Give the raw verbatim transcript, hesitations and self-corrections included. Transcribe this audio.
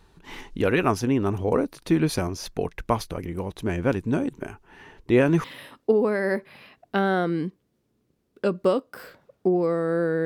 Jag redan sedan innan har ett Tylösands Sport bastuaggregat som jag är väldigt nöjd med. Det är en... Or um, a book or